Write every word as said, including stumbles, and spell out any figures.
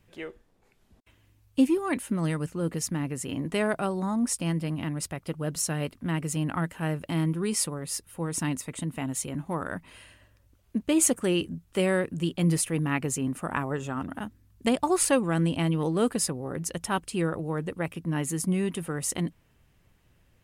Thank you. If you aren't familiar with Locus Magazine, they're a long-standing and respected website, magazine archive, and resource for science fiction, fantasy, and horror. Basically, they're the industry magazine for our genre. They also run the annual Locus Awards, a top-tier award that recognizes new, diverse, and